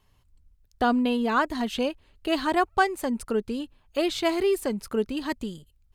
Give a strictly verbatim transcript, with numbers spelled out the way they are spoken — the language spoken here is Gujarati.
તમને યાદ હશે કે હરપ્પન સંસ્કૃતિ એ શહેરી સંસ્કૃતિ હતી.